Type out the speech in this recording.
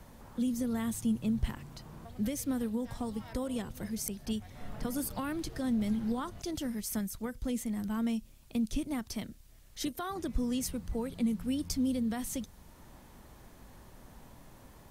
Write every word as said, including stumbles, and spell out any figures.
leaves a lasting impact. This mother we'll call Victoria for her safety tells us armed gunmen walked into her son's workplace in Adame and kidnapped him. She filed a police report and agreed to meet investigators.